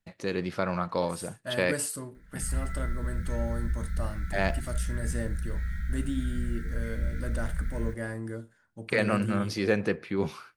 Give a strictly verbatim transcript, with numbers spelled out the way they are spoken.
di fare una cosa. Eh, Cioè, questo, questo è un altro argomento importante. Ti eh, faccio un esempio. Vedi eh, la Dark Polo Gang, che oppure non, non vedi si sente più.